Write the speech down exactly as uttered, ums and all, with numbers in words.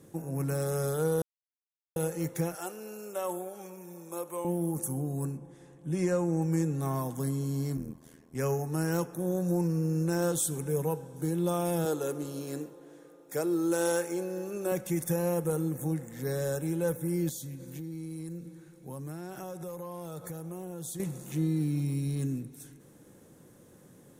أولئك أنهم مبعوثون ليوم عظيم يوم يقوم الناس لرب العالمين كلا إن كتاب الفجار لفي سجين وما أدراك ما سجين